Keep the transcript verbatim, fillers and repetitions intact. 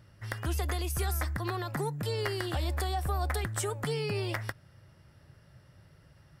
Dulces deliciosas como una cookie. Hoy estoy a fuego, estoy chuki.